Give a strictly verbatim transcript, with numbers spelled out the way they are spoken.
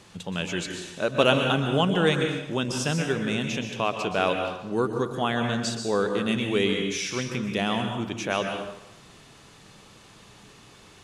measures. Uh, but I'm, I'm wondering, when Senator Manchin talks about work requirements or in any way shrinking down who the child